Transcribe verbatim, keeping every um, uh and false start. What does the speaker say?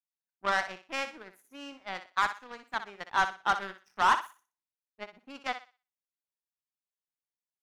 where a kid who is seen as actually somebody that others trust, that he gets